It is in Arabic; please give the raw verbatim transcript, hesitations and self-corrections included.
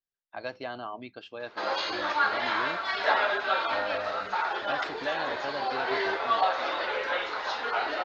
حاجات يعني عميقة شوية في ال في النظام الUnix آآ بس تلاقي ملفاتها كبيرة جدًا.